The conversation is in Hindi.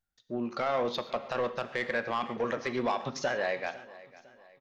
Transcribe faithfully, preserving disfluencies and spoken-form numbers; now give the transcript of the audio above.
स्कूल का वो सब पत्थर वत्थर फेंक रहे थे वहां पे, बोल रहे थे कि वापस आ जाएगा।